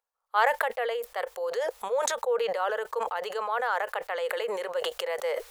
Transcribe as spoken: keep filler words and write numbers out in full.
அறக்கட்டளை தற்போது மூன்று கோடி டாலருக்கும் அதிகமான அறக்கட்டளைகளை நிர்வகிக்கிறது.